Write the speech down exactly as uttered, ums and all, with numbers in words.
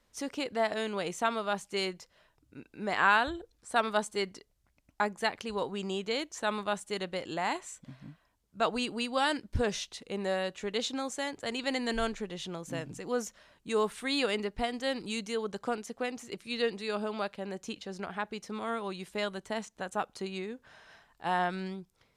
took it their own way. Some of us did me'al, some of us did exactly what we needed, some of us did a bit less. Mm-hmm. But we, we weren't pushed in the traditional sense, and even in the non-traditional sense. Mm-hmm. It was, you're free, you're independent, you deal with the consequences. If you don't do your homework and the teacher's not happy tomorrow, or you fail the test, that's up to you. Um,